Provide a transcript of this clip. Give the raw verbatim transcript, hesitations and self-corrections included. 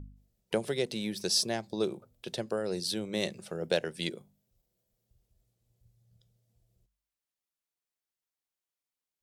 Don't forget to use the snap loop to temporarily zoom in for a better view.